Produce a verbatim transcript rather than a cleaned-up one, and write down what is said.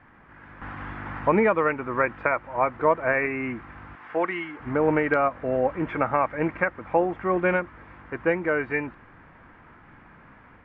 On the other end of the red tap, I've got a forty millimeter or inch and a half end cap with holes drilled in it. It then goes in